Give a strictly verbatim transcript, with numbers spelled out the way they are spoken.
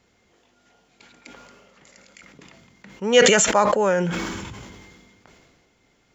Нет, я спокоен.